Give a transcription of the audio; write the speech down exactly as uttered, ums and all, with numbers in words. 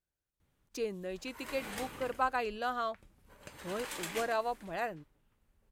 चेन्नयची ticket book करपाक आयिल्लों हांव, थंय उबो रावप म्हळ्यार